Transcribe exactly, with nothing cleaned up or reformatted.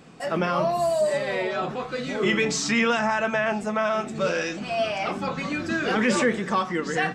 amounts. Hey, uh, fuck are you? Even Sheila had a man's amount, but... Hey. I'll fuck you too. I'm just drinking coffee over here.